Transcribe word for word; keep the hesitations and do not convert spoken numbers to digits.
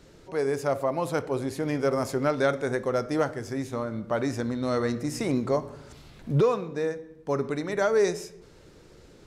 De esa famosa exposición internacional de artes decorativas que se hizo en París en mil novecientos veinticinco, donde por primera vez